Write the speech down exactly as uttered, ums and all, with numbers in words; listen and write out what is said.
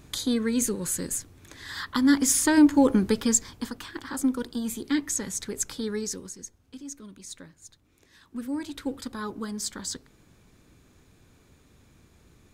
key resources. And that is so important, because if a cat hasn't got easy access to its key resources, it is going to be stressed. We've already talked about when stress